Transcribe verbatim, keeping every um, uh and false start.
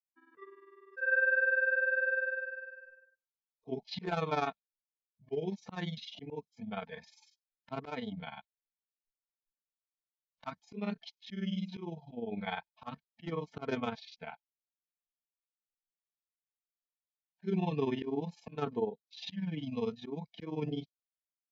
こちらは防災下妻です。ただいま、竜巻注意情報が発表されました。雲の様子など周囲の状況に